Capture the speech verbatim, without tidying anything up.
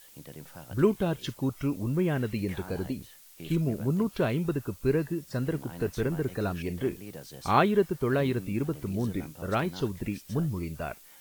புளூட்டார்ச் கூற்று உண்மையானது என்று கருதி கிமு முன்னூற்று ஐம்பதுக்கு பிறகு சந்திரகுப்தர் பிறந்திருக்கலாம் என்று ஆயிரத்து தொள்ளாயிரத்து இருபத்து மூன்றில் ராய் சௌத்ரி முன்மொழிந்தார்.